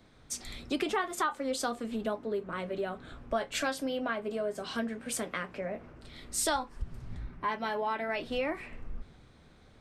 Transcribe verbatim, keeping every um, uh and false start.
You can try this out for yourself if you don't believe my video, but trust me, my video is one hundred percent accurate. So, I have my water right here.